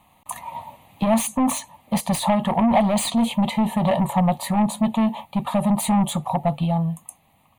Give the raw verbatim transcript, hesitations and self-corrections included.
Erstens ist es heute unerlässlich, mithilfe der Informationsmittel die Prävention zu propagieren.